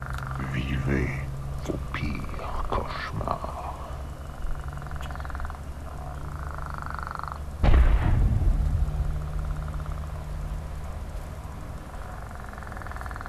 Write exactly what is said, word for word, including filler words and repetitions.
Vivez vos pires cauchemars.